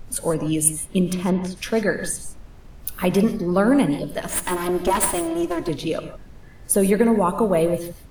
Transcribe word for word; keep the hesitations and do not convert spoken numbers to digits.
or these intense triggers. I didn't learn any of this, and I'm guessing neither did you. So you're going to walk away with